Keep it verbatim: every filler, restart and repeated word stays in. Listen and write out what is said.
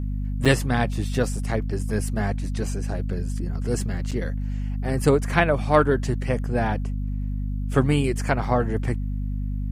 this match is just as hyped as this match is just as hyped as, you know, this match here. And so it's kind of harder to pick that. For me, it's kind of harder to pick